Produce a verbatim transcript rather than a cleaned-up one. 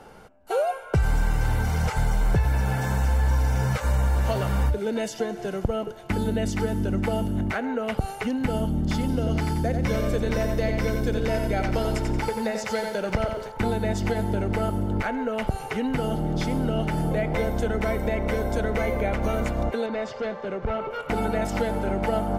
Hold up, feeling that strength of the rump, feeling that strength of the rump. I know, you know, she know. That girl to the left, that girl to the left got bumps. Feeling that strength of the rump, feeling that strength of the rump. I know, you know, she know. That girl to the right, that girl to the right got bumps. Feeling that strength of the rump, feeling that strength of the rump.